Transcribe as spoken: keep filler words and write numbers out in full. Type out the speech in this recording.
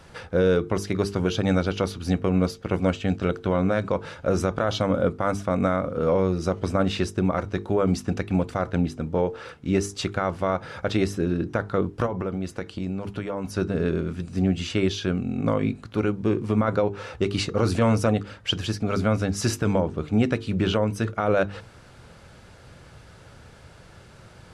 Polskiego Stowarzyszenia na Rzecz Osób z Niepełnosprawnością Intelektualnego. Zapraszam Państwa na o zapoznanie się z tym artykułem i z tym takim otwartym listem, bo jest ciekawa, znaczy jest taki problem, jest taki nurtujący w dniu dzisiejszym, no i który by wymagał jakichś rozwiązań, przede wszystkim rozwiązań systemowych, nie takich bieżących, ale